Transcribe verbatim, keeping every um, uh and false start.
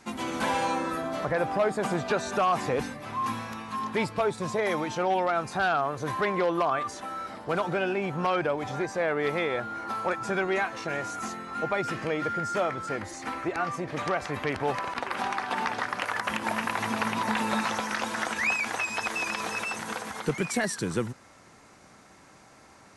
Okay, the process has just started. These posters here, which are all around town, says bring your lights. We're not going to leave Moda, which is this area here, to the reactionists, or basically the Conservatives, the anti-progressive people. The protesters have